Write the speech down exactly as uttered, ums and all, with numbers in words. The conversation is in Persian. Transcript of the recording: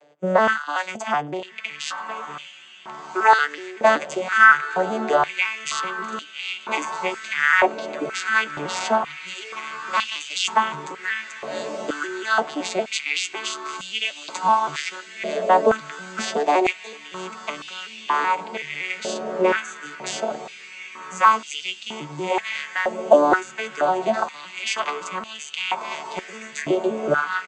نهان تنبیه شده رانی وقتی حرفای دایر شدی مثل کرد تو چند شاهی نگهش بردومد دنیا پیش چشمش تیره و تار شد و با دور شدن امید انگار برگش نزدیک شد زد زیر گریه و باز به دایره خواهش و التماس کرد که توی این راه